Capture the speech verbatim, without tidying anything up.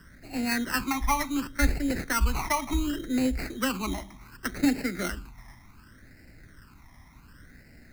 And as my colleague Miz Christie established, Celgene makes Revlimid, a cancer drug.